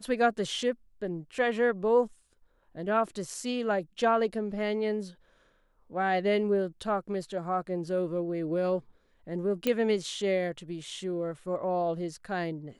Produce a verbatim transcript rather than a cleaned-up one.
we got the ship and treasure both, and off to sea like jolly companions, why, then we'll talk Mister Hawkins over, we will, and we'll give him his share, to be sure, for all his kindness.